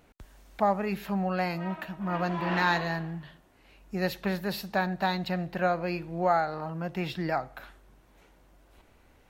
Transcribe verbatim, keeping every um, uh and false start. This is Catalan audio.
Pobre i famolenc, m'abandonaren, i després de setanta anys em trobe igual al mateix lloc.